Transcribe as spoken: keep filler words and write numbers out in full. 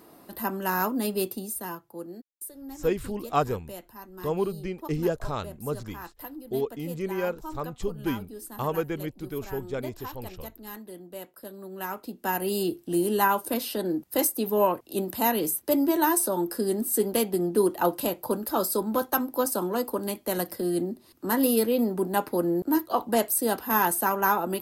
ทำแล้วในเวทีสากลসাইফুল আজম, কমরুদ্দিন এহিয়া খান মজলিস ও ইঞ্জিনিয়ার শামসুদ্দিন আহমেদের মৃত্যুতেও শোক জানিয়েছে সংসদ।จัดงานเดินแบบเครื่องนุ่งลาวที่ปารีสหรือ Lao Fashion Festival in Paris เป็นเวลาสองคืนซึ่งได้ดึงดูดเอาแขกคนเข้าสมบ่ต่ำกว่าสองร้อยคนในแต่ละคืนมาลีรินบุญพลนักออกแบบเสื้อผ้าชาวลาวอเมริ